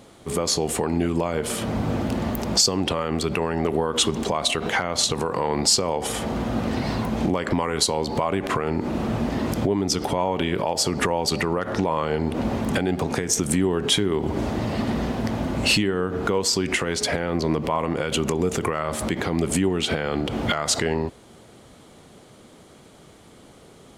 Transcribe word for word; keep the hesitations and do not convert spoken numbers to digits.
A vessel for new life, sometimes adorning the works with plaster cast of her own self. Like Marisol's body print, women's equality also draws a direct line and implicates the viewer too. Here, ghostly traced hands on the bottom edge of the lithograph become the viewer's hand, asking,